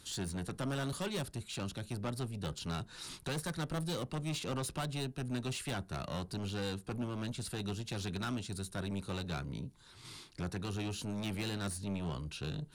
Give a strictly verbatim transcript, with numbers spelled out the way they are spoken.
To ta melancholia w tych książkach jest bardzo widoczna. To jest tak naprawdę opowieść o rozpadzie pewnego świata, o tym, że w pewnym momencie swojego życia żegnamy się ze starymi kolegami, dlatego że już niewiele nas z nimi łączy.